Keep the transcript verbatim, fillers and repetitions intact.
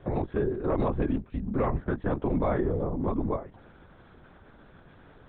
On s'est ramassé des petites branches qui sont tombées à Dubaï.